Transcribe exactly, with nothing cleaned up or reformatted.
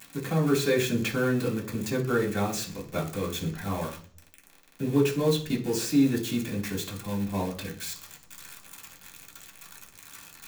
The conversation turned on the contemporary gossip about those in power, in which most people see the chief interest of home politics.